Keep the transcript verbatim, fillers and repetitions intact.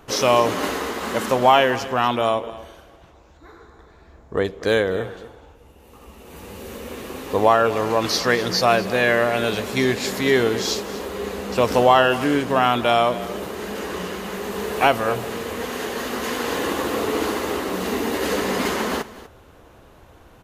So if the wire's ground out right there, the wires will run straight inside there, and there's a huge fuse. So if the wire do ground out, ever,